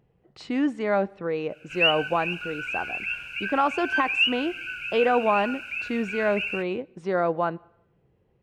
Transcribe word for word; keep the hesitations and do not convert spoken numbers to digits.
two zero three zero one three seven. You can also text me, eight oh one, two zero three, zero one